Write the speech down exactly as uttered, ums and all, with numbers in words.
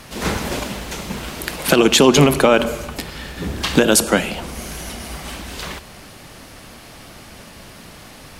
Fellow children of God, let us pray.